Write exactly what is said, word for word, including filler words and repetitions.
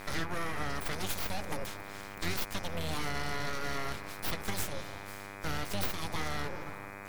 have a financial statement asking me uh, some questions. Uh, just had um,